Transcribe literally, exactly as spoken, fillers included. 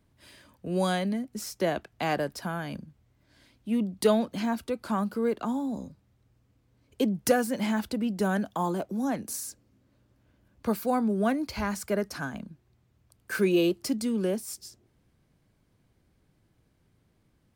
One step at a time. You don't have to conquer it all. It doesn't have to be done all at once. Perform one task at a time. Create to-do lists.